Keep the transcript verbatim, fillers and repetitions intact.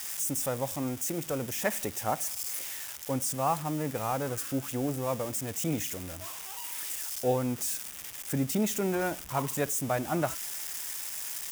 letzten zwei Wochen ziemlich dolle beschäftigt hat. Und zwar haben wir gerade das Buch Josua bei uns in der Teenie-Stunde. Und für die Teenie-Stunde habe ich die letzten beiden Andachten